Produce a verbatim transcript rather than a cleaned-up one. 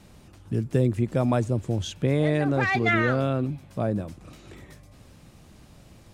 Ele tem que ficar mais na Afonso Pena, Floriano. Vai não.